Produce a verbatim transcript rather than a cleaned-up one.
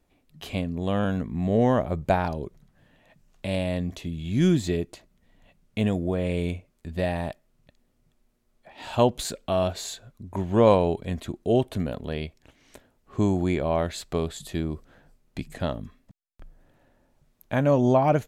can learn more about and to use it in a way that helps us grow into ultimately who we are supposed to become. I know a lot of